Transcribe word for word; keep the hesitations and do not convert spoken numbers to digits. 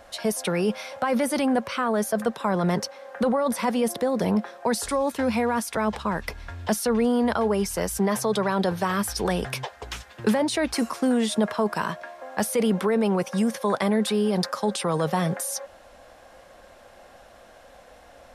history by visiting the Palace of the Parliament, the world's heaviest building, or stroll through Herastrau Park, a serene oasis nestled around a vast lake. Venture to Cluj-Napoca, a city brimming with youthful energy and cultural events.